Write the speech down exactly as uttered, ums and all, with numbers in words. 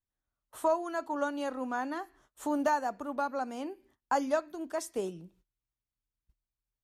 Fou una colònia romana fundada probablement al lloc d'un castell.